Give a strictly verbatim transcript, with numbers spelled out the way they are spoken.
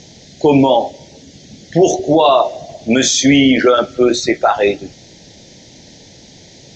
Comment, pourquoi me suis-je un peu séparé de vous?